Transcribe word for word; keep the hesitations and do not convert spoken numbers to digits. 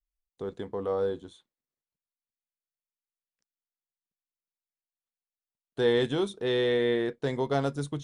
Todo el tiempo hablaba de ellos. De ellos, eh, tengo ganas de escuchar.